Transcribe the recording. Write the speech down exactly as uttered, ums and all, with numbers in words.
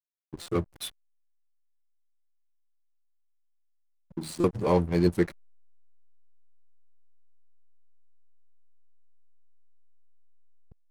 بالظبط. بالظبط اه، هي دي الفكرة.